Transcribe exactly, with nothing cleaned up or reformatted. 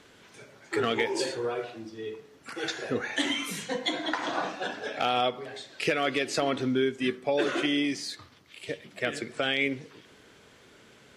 Can I get uh, can I get someone to move the apologies? Councillor Thane.